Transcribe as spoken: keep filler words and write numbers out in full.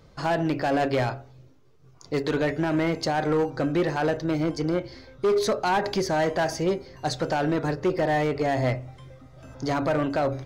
बाहर निकाला गया। इस दुर्घटना में चार लोग गंभीर हालत में हैं, जिन्हें एक सौ आठ की सहायता से अस्पताल में भर्ती कराया गया है, जहां पर उनका